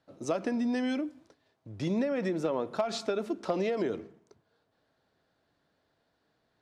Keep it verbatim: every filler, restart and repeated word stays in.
Zaten dinlemiyorum. Dinlemediğim zaman karşı tarafı tanıyamıyorum.